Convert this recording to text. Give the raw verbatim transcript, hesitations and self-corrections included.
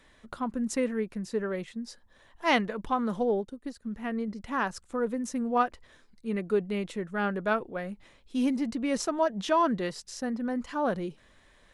compensatory considerations, and, upon the whole, took his companion to task for evincing what, in a good-natured roundabout way, he hinted to be a somewhat jaundiced sentimentality.